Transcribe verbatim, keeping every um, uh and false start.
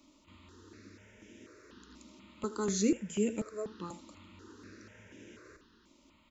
Покажи, где аквапарк.